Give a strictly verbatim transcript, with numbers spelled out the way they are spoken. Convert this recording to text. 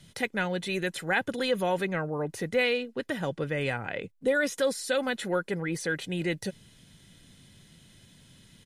technology that's rapidly evolving our world today with the help of A I. There is still so much work and research needed to